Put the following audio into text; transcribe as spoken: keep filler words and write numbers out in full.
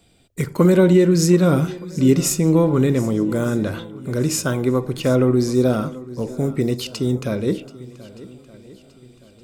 Ekkomero ly'e Luzira lye lisinga obunene mu Uganda nga lisangibwa ku kyalo Luzira okumpi ne Kitintale